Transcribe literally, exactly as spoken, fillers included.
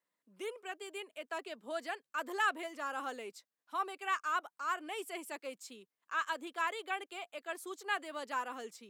दिन प्रतिदिन एतय के भोजन अधलाह भेल जा रहल अछि। हम एकरा आब आर नहि सहि सकैत छी आ अधिकारीगणकेँ एकर सूचना देबय जा रहल छी।